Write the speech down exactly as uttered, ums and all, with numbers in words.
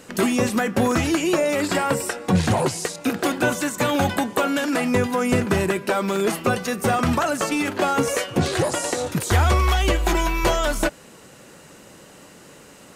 Tu ești mai purie, ești jos. Tu dansezi ca o cucoană, n-ai nevoie de reclamă. Îți place țambal și bas. Cea mai